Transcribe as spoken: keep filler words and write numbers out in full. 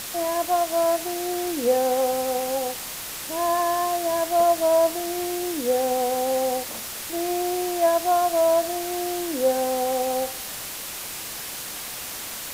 Ya Bogolillo, ay ya Bogolillo, mi ya Bogolillo.